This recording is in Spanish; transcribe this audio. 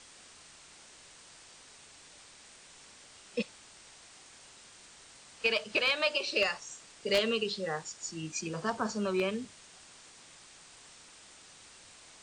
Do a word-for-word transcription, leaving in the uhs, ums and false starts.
Cre créeme que llegas. Créeme que llegas. Si, si lo estás pasando bien,